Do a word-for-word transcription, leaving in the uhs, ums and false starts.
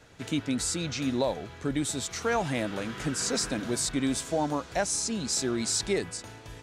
Keeping C G low produces trail handling consistent with Ski-Doo's former S C series skids.